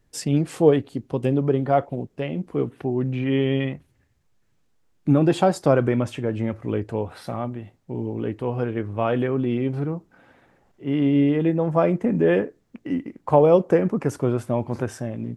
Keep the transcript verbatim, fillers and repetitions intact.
Sim, foi que podendo brincar com o tempo, eu pude não deixar a história bem mastigadinha para o leitor, sabe? O leitor ele vai ler o livro e ele não vai entender e- qual é o tempo que as coisas estão acontecendo.